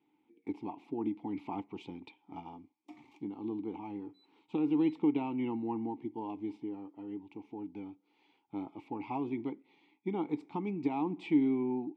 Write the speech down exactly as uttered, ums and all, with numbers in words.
it's about forty point five percent, um, you know, a little bit higher. So as the rates go down, you know, more and more people obviously are, are able to afford the uh, afford housing. But, you know, it's coming down to